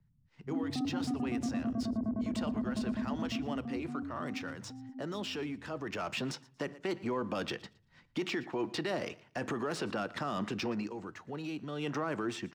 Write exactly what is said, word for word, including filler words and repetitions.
It works just the way it sounds. You tell Progressive how much you want to pay for car insurance, and they'll show you coverage options that fit your budget. Get your quote today at Progressive dot com to join the over twenty-eight million drivers who